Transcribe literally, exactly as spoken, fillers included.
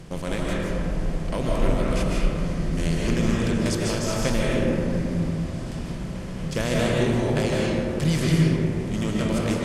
ba fa nekk aw ma problème mais mën nañu jël espace feneen jaay naa ko ay privé yu ñëw tabax ay